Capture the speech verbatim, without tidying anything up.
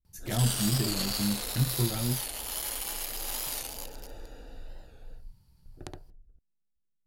Scout utilizing temporal